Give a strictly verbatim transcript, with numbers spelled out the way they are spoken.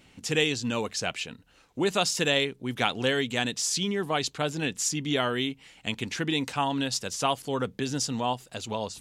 Today is no exception. With us today, we've got Larry Gennett, Senior Vice President at C B R E and contributing columnist at South Florida Business and Wealth, as well as